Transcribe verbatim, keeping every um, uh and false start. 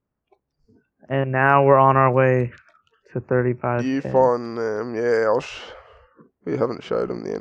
And now we're on our way to thirty-five. You find them, yeah. I'll sh we haven't showed them the